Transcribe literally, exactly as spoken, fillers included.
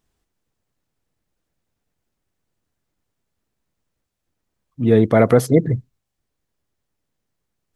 E aí, para pra sempre?